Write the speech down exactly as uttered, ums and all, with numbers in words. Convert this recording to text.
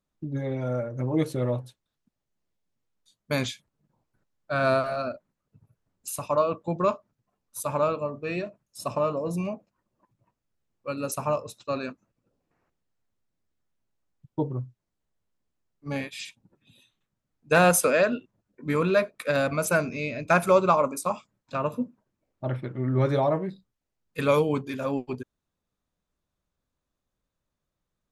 ده ده بقول اختيارات. ماشي. آه الصحراء الكبرى، الصحراء الغربية، الصحراء العظمى، ولا صحراء أستراليا؟ كبرى. ماشي. ده سؤال بيقول لك آه مثلا ايه، انت عارف العود العربي صح؟ تعرفه؟ عارف الوادي العربي. العود العود